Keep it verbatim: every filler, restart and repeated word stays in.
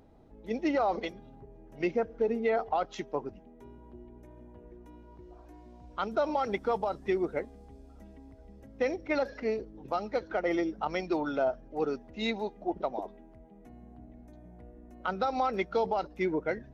இந்தியாவின் மிகப்பெரிய ஆட்சி பகுதி. அந்தமான் நிக்கோபார் தீவுகள் தென்கிழக்கு வங்கக்கடலில் அமைந்து உள்ள ஒரு தீவு கூட்டமாகும். அந்தமான் நிக்கோபார் தீவுகள்